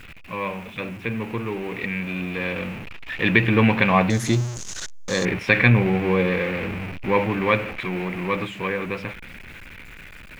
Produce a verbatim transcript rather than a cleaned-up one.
اه فالفيلم كله ان ال- البيت اللي هم كانوا قاعدين فيه آه، اتسكن و- وابو الواد والواد الصغير ده سافر.